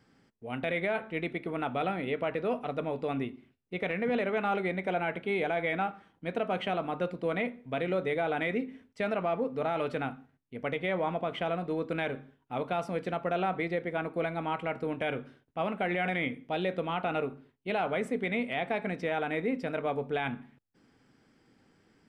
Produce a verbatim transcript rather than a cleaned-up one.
ఒంటరిగా టీడీపీకి ఉన్న బలం ఏ పార్టీదో అర్థమవుతోంది. ఇక రెండు వేల ఇరవై నాలుగు ఎన్నికల నాటికి ఎలాగైనా మిత్రపక్షాల మద్దతుతోనే బరిలో దిగాలనేది చంద్రబాబు దురాలోచన. ఇప్పటికే వామపక్షాలను దువ్వుతున్నారు. అవకాశం వచ్చినప్పుడల్లా బీజేపీకి అనుకూలంగా మాట్లాడుతూ ఉంటారు. పవన్ కళ్యాణ్ని పల్లెత్తు మాట అనరు. ఇలా వైసీపీని ఏకాకిని చేయాలనేది చంద్రబాబు ప్లాన్.